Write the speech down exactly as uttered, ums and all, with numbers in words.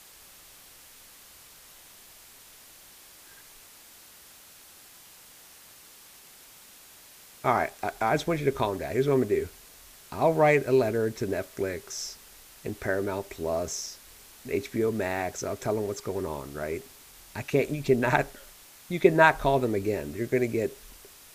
All right, I, I just want you to calm down. Here's what I'm gonna do. I'll write a letter to Netflix and Paramount Plus and H B O Max. I'll tell them what's going on, right? I can't. You cannot. You cannot call them again. You're gonna get